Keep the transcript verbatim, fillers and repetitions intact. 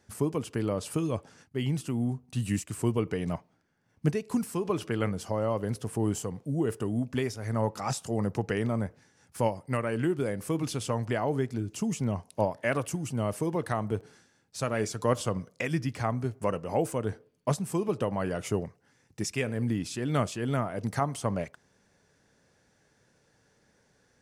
fodboldspilleres fødder hver eneste uge de jyske fodboldbaner. Men det er ikke kun fodboldspillernes højre og venstre fod, som uge efter uge blæser hen over græsstråene på banerne. For når der i løbet af en fodboldsæson bliver afviklet tusinder og atter tusinder af fodboldkampe, så er der i så godt som alle de kampe, hvor der er behov for det, også en fodbolddommer i aktion. Det sker nemlig sjældnere og sjældnere, at en kamp, som er